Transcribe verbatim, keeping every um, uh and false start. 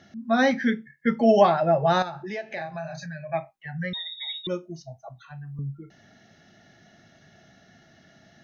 ไม่คือคือกูอ่ะแบบว่าเรียกแกมาแล้วใช่ไหมแล้วแบบแกไม่เลิกกูสองสามคันนะมึงคือ